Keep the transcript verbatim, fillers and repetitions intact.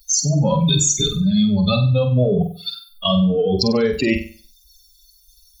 そうなんですけどね、もうだんだんもう、あの、衰えて